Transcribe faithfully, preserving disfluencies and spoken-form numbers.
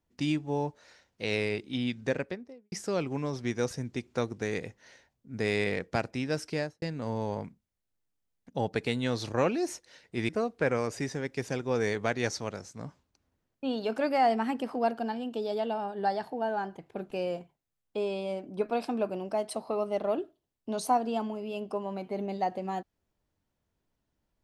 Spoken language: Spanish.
activo, eh, y de repente he visto algunos videos en TikTok de, de partidas que hacen o, o pequeños roles, y digo, pero sí se ve que es algo de varias horas, ¿no? Sí, yo creo que además hay que jugar con alguien que ya, ya lo, lo haya jugado antes, porque eh, yo, por ejemplo, que nunca he hecho juegos de rol, no sabría muy bien cómo meterme en la temática.